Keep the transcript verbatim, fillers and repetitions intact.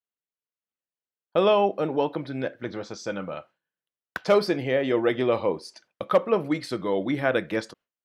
Hello and welcome to Netflix versus Cinema. Tosin here, your regular host. A couple of weeks ago, we had a guest